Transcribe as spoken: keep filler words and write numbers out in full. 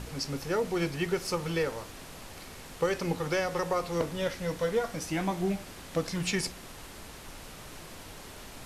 То есть материал будет двигаться влево. Поэтому, когда я обрабатываю внешнюю поверхность, я могу подключить